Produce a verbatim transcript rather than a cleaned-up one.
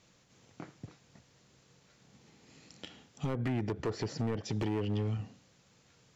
обида после смерти брежнева.